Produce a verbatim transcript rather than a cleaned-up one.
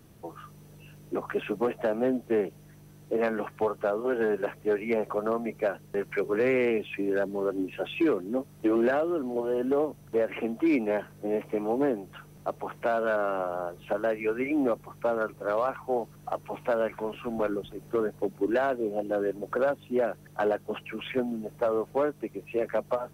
los que supuestamente eran los portadores de las teorías económicas del progreso y de la modernización, ¿no? De un lado, el modelo de Argentina en este momento, apostar al salario digno, apostar al trabajo, apostar al consumo a los sectores populares, a la democracia, a la construcción de un Estado fuerte que sea capaz